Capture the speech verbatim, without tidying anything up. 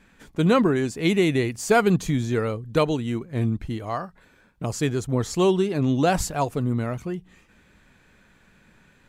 The number is eight eight eight, seven two zero, W N P R. And I'll say this more slowly and less alphanumerically.